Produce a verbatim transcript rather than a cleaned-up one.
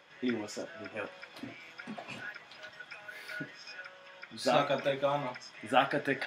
Hey, what's up? Need help? Zacatecano. Zacatecano.